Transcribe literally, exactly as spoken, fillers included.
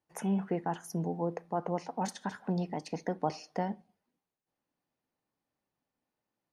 цан нүхийг гаргасан бөгөөд бодвол орж гарах хүнийг ажигладаг бололтой.